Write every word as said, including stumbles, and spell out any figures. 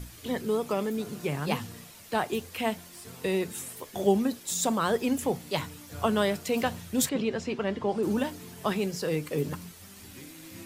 noget at gøre med min hjerne, ja. der ikke kan øh, rumme så meget info. Ja. Og når jeg tænker, nu skal jeg lige ind og se, hvordan det går med Ulla og hendes... Øh, øh,